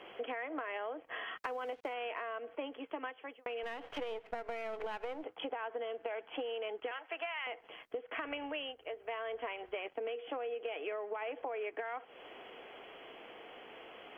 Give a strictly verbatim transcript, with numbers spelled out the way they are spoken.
Karen Miles. I want to say um, thank you so much for joining us. Today is February eleventh, twenty thirteen, and don't forget, this coming week is Valentine's Day, so make sure you get your wife or your girl